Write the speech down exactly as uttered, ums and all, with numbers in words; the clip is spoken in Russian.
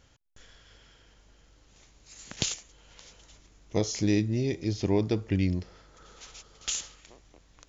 последние из рода блин